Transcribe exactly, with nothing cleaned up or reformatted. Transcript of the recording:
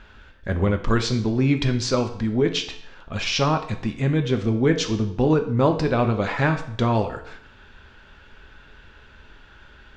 And when a person believed himself bewitched, a shot at the image of the witch with a bullet melted out of a half dollar.